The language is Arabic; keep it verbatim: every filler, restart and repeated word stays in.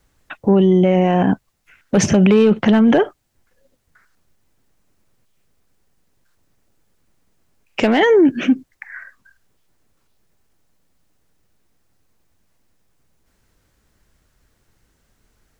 وال والسابليه والكلام ده كمان.